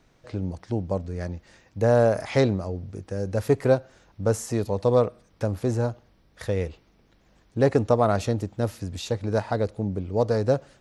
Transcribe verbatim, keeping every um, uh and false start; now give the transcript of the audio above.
المطلوب برضه، يعني ده حلم او ده, ده فكره بس تعتبر تنفيذها خيال، لكن طبعا عشان تتنفذ بالشكل ده حاجه تكون بالوضع ده